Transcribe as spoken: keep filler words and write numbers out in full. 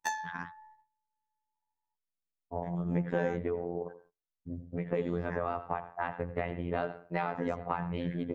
นะคะอ๋อไม่เคยดูไม่เคยดูนะแต่ว่าควันน่าสนใจดีแล้วแนวสยองขวัญนี่